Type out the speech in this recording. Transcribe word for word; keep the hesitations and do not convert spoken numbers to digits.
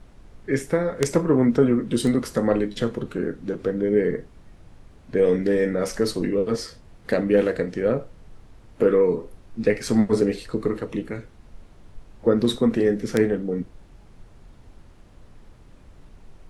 Esta, esta pregunta yo, yo siento que está mal hecha porque depende de, de dónde nazcas o vivas, cambia la cantidad, pero ya que somos de México creo que aplica. ¿Cuántos continentes hay en el mundo?